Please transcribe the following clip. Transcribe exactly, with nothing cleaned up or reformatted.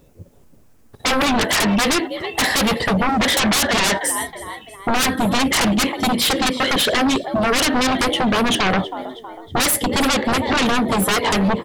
أول ما اتحجبت أخدت هدوم بشعة بالعكس، وأنت دي اتحجبتي انت شكلك وحش قوي، مجرد ما هي مكانتش مبينة شعرها. ناس كتير هجمتها اللي انت ازاي اتحجبتي